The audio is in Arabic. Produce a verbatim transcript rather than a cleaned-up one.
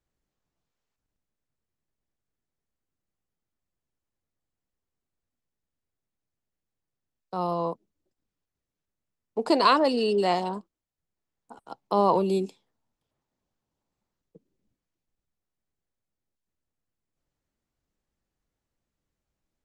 اه، ممكن اعمل. اه، قوليلي.